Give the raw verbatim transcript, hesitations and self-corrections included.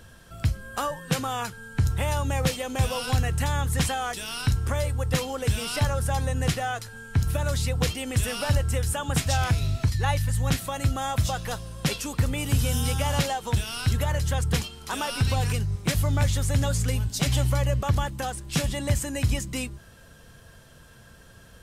Oh, Lamar, Hail Mary, your marijuana times is hard. Pray with the hooligan, shadows all in the dark. Fellowship with demons and relatives, I'm a star. Life is one funny motherfucker. A true comedian, you gotta love him, you gotta trust him. I might be bugging, infomercials and no sleep. Introverted by my thoughts, children listen, it gets deep.